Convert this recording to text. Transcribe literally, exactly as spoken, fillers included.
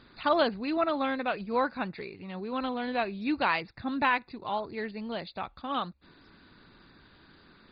Tell us. We want to learn about your countries. You know, we want to learn about you guys. Come back to all ears english dot com.